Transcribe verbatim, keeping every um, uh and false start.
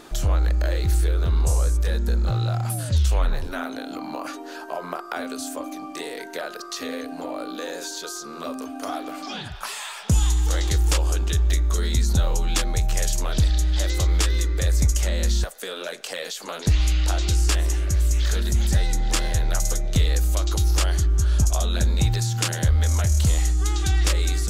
twenty-eight, feeling more dead than alive. twenty-nine in Lamar, all my idols fucking dead. Got a check, more or less, just another problem. Bring it four hundred degrees, no limit, cash money. Half a million bags in cash, I feel like cash money. Pop the sand, couldn't tell you when I forget, fuck a friend. All I need is scram in my can. Days